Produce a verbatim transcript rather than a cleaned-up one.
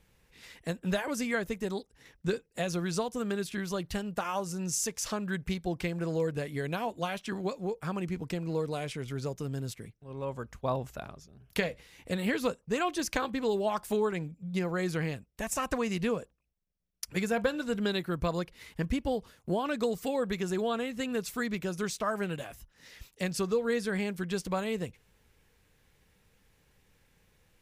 And that was a year, I think, that the, as a result of the ministry, it was like ten thousand six hundred people came to the Lord that year. Now, last year, what, what, how many people came to the Lord last year as a result of the ministry? A little over twelve thousand. Okay. And here's what, they don't just count people to walk forward and, you know, raise their hand. That's not the way they do it. Because I've been to the Dominican Republic, and people want to go forward because they want anything that's free because they're starving to death. And so they'll raise their hand for just about anything.